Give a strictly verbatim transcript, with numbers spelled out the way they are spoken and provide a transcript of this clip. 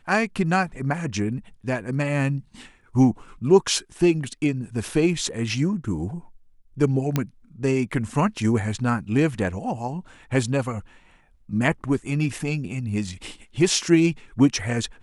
I cannot imagine that a man who looks things in the face as you do, the moment they confront you, has not lived at all, has never met with anything in his history which has